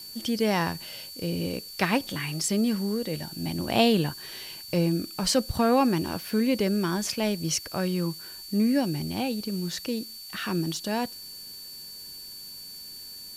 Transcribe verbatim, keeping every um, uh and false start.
de der øh, guidelines inde i hovedet, eller manualer, øhm, og så prøver man at følge dem meget slavisk, og jo nyere man er i det, måske har man større